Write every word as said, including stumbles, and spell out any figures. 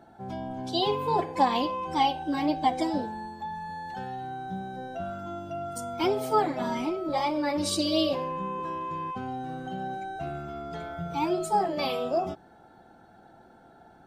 K for kite, kite mane patang. L for lion, lion mane sher. M for mango,